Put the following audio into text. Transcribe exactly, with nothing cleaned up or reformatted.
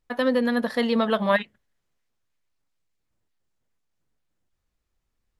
اعتمد ان انا ادخل لي مبلغ معين.